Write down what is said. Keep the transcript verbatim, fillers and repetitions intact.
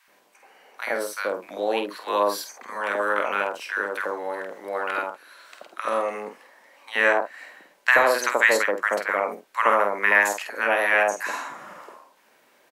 I guess the woolly gloves, or whatever, I'm not sure if they're worn or not. Um, yeah, that was just the face I printed on, put on a mask that I had.